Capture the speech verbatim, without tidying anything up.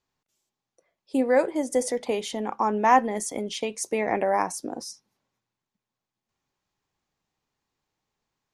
He wrote his dissertation on madness in Shakespeare and Erasmus.